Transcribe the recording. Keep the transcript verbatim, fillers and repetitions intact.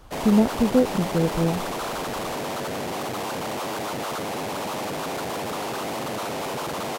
Do not desert me, Gabriel.